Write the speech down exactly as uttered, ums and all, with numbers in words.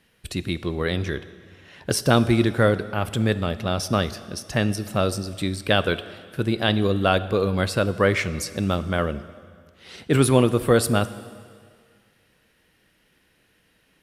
Fifty people were injured. A stampede occurred after midnight last night as tens of thousands of Jews gathered for the annual Lag BaOmer celebrations in Mount Meron. It was one of the first mass